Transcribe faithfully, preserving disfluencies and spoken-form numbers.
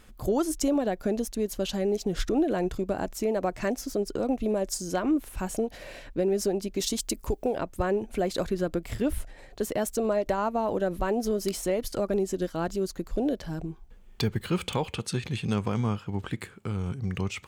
Großes Thema, da könntest du jetzt wahrscheinlich eine Stunde lang drüber erzählen, aber kannst du es uns irgendwie mal zusammenfassen, wenn wir so in die Geschichte gucken, ab wann vielleicht auch dieser Begriff das erste Mal da war oder wann so sich selbst organisierte Radios gegründet haben? Der Begriff taucht tatsächlich in der Weimarer Republik äh, im deutsch,